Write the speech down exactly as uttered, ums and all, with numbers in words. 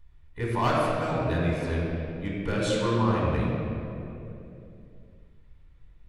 If I've forgotten anything, you'd best remind me.